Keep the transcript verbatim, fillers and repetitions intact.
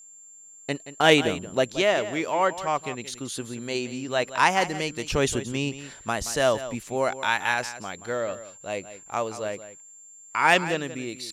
an, an item. Like, like yeah, yeah, we, we are, are talking exclusively maybe. Like, like, I had to make the choice with me, myself, before I asked my girl. Like, I was like, I'm going to be exclusive.